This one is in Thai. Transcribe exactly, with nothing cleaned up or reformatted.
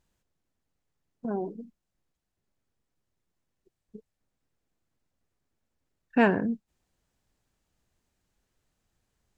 ค่ะค่ะ